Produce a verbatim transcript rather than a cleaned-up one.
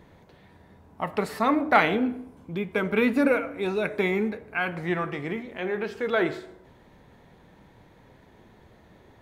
After some time, the temperature is attained at zero degree and it is sterilized.